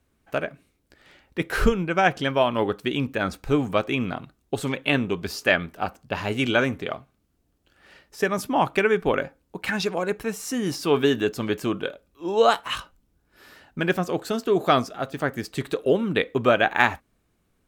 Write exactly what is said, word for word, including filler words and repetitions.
det. Det kunde verkligen vara något vi inte ens provat innan och som vi ändå bestämt att det här gillar inte jag. Sedan smakade vi på det och kanske var det precis så vidrigt som vi trodde. Men det fanns också en stor chans att vi faktiskt tyckte om det och började äta.